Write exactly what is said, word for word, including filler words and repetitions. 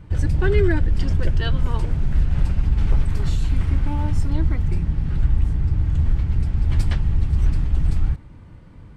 It's a bunny rabbit just went down the hall. Will shoot your boss and everything.